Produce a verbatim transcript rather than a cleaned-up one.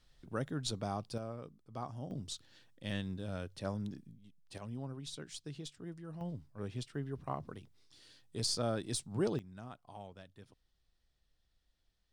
records about uh, about homes, and uh, tell them tell them you want to research the history of your home or the history of your property. It's uh, it's really not all that difficult.